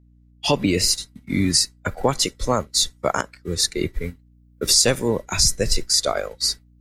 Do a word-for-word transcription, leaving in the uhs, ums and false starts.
Hobbyists use aquatic plants for aquascaping of several aesthetic styles.